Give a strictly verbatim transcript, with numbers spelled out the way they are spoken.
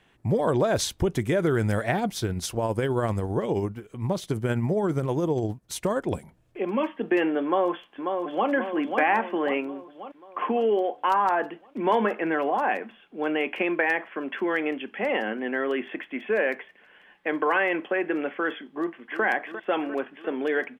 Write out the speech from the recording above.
more or less put together in their absence while they were on the road must have been more than a little startling. It must have been the most, most wonderfully most baffling, wonderful, cool, odd moment in their lives when they came back from touring in Japan in early sixty-six, and Brian played them the first group of tracks, some with some lyric